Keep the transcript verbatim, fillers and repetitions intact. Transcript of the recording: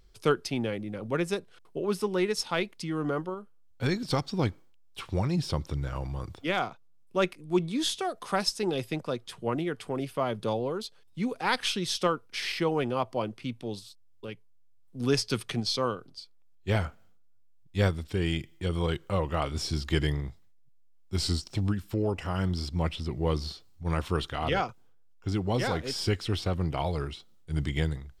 thirteen ninety-nine. What is it? What was the latest hike? Do you remember? I think it's up to like twenty something now a month. Yeah. Like when you start cresting, I think like twenty or twenty-five dollars, you actually start showing up on people's like list of concerns. Yeah. Yeah. That they, yeah, they're like, oh God, this is getting, this is three, four times as much as it was when I first got yeah. it. Because it was yeah, like six or seven dollars in the beginning.